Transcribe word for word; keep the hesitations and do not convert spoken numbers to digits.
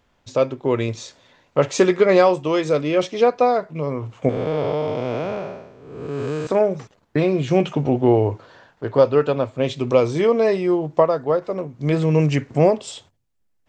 estado do Corinthians. Eu acho que se ele ganhar os dois ali, eu acho que já tá no, com- estão bem junto com o, o Equador tá na frente do Brasil, né? E o Paraguai tá no mesmo número de pontos.